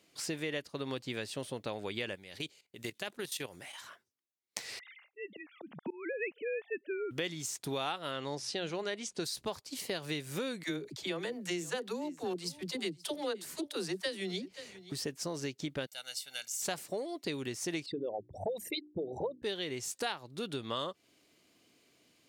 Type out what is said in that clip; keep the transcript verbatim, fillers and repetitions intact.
C V et lettres de motivation sont à envoyer à la mairie d'Étaples-sur-Mer. Belle histoire, un ancien journaliste sportif, Hervé Veugue, qui emmène des ados pour disputer des tournois de foot aux États-Unis, où sept cents équipes internationales s'affrontent et où les sélectionneurs en profitent pour repérer les stars de demain.